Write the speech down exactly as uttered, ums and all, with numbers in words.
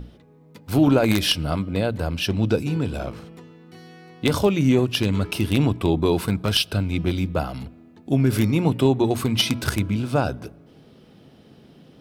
ואולי ישנם בני אדם שמודעים אליו. יכול להיות שהם מכירים אותו באופן פשטני בליבם, ומבינים אותו באופן שטחי בלבד.